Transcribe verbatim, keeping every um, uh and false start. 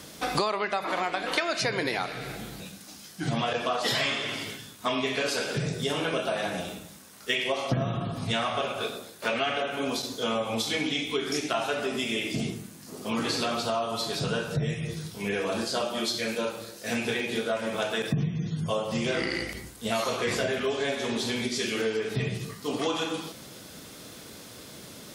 Government of Karnataka क्यों action में नहीं आ रही? हमारे पास नहीं, हम ये कर सकते हैं, ये हमने बताया नहीं। एक वक्त था यहाँ पर कर्नाटक में मुस, मुस्लिम लीग को इतनी ताकत दे दी गई थी, कमरुल इस्लाम साहब उसके सदर थे, तो मेरे वालिद साहब भी उसके अंदर अहम तरीन किरदार निभाते थे, और दीगर यहाँ पर कई सारे लोग हैं जो मुस्लिम लीग से जुड़े हुए थे। तो वो जो